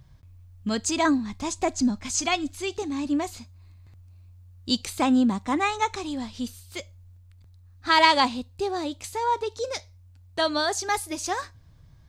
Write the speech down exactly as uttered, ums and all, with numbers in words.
もちろん私たちも頭についてまいります。戦にまかない係は必須。腹が減っては戦はできぬと申しますでしょ。